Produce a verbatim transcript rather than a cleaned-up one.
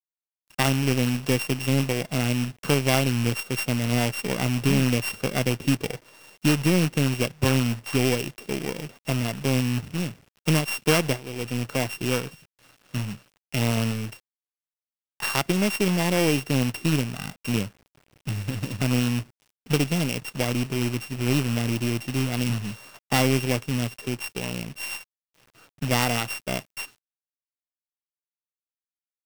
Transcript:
I'm living this example and I'm providing this for someone else, or I'm doing this for other people. You're doing things that bring joy to the world and that bring, yeah, and that spread that religion across the earth. Mm-hmm. And happiness is not always guaranteed in that. Yeah. I mean, but again, it's why do you believe what you believe and why do you do what you do? I mean, mm-hmm. I was lucky enough to experience that aspect